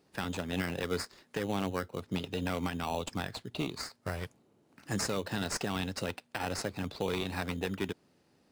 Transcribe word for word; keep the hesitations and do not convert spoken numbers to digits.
found you on the internet. It was they want to work with me. They know my knowledge, my expertise. Right. And so kind of scaling it to like add a second employee and having them do